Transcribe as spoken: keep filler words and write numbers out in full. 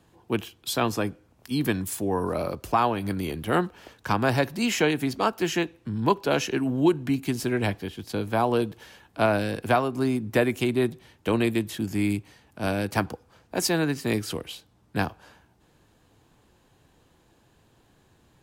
which sounds like even for uh, plowing in the interim, kama hekdisha, if he's makdish it, mukdash, it would be considered hekdish. It's a valid, uh, validly dedicated, donated to the uh, temple. That's the end of the Tanaic source. Now,